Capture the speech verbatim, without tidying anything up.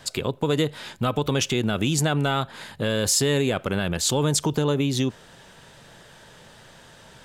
odpovede. No a potom ešte jedna významná e, séria pre najmä slovenskú televíziu.